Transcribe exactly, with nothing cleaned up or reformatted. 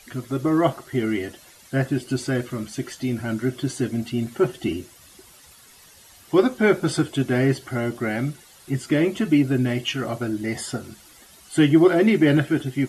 of the Baroque period, that is to say from sixteen hundred to seventeen fifty. For the purpose of today's program, it's going to be the nature of a lesson. So you will only benefit if you